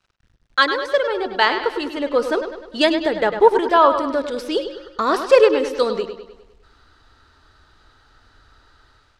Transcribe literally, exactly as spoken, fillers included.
అనవసరమైన బ్యాంకు ఫీజుల కోసం ఎంత డబ్బు వృధా అవుతుందో చూసి ఆశ్చర్యమేస్తోంది.